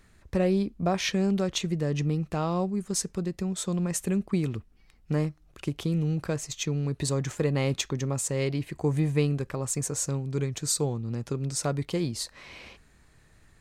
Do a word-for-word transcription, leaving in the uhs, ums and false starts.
para ir baixando a atividade mental e você poder ter um sono mais tranquilo, né? Porque quem nunca assistiu um episódio frenético de uma série e ficou vivendo aquela sensação durante o sono, né? Todo mundo sabe o que é isso.